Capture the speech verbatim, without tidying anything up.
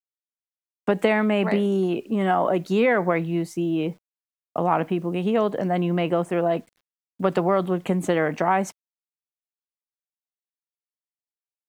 But there may right. be, you know, a year where you see a lot of people get healed, and then you may go through like what the world would consider a dry spell.